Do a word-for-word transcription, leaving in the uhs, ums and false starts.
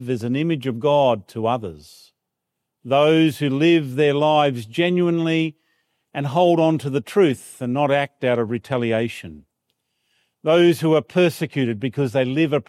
as an image of God to others. Those who live their lives genuinely and hold on to the truth and not act out of retaliation. Those who are persecuted because they live a